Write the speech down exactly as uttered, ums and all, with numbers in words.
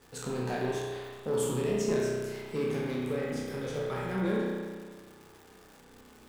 los comentarios o sugerencias. Y también pueden visitar nuestra página web